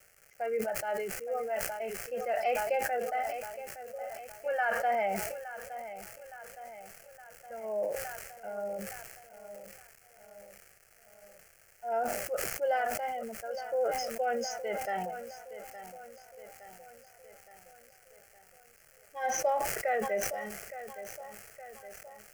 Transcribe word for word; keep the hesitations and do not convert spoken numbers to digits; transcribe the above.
इसका भी बता देती हूँ। एग क्या करता है, फुलाता है, फुलाता है, फुलाता है। तो फुलाता है मतलब उसको स्पॉन्ज देता है, हाँ सॉफ्ट कर देता है, कर देता है, कर देता है।